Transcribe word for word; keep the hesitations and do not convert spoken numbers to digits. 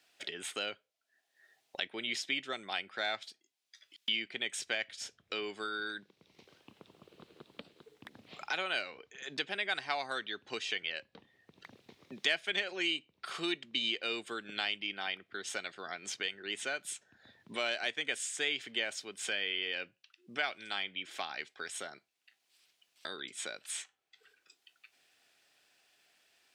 it is, though. Like, when you speedrun Minecraft, you can expect over... I don't know, depending on how hard you're pushing it, definitely could be over ninety-nine percent of runs being resets, but I think a safe guess would say about ninety-five percent are resets.